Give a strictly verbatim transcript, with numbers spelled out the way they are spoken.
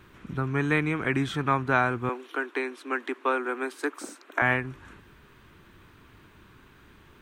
The Millennium edition of the album contains multiple remixes and